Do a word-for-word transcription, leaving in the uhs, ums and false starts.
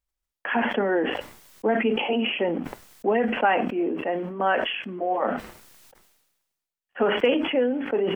customers, reputation, website views, and much more. So stay tuned for these